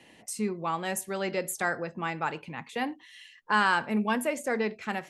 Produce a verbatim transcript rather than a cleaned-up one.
to wellness really did start with mind body connection. Um, and once I started kind of